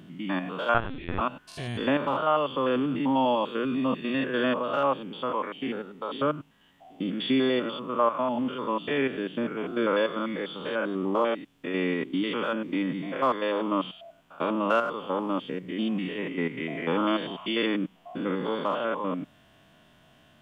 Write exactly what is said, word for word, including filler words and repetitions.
¿no? Sí. El año pasado, sobre el último, sobre el último trimestre del año pasado, se empezó a corregir la situación. Inclusive nosotros trabajamos mucho con ustedes, el Centro de Estudio Económica y Social del Uruguay, eh, y ellos han identificado que hay algunos, algunos datos, algunos eh, índices que, que, que alguna vez quieren lo que puede pasar con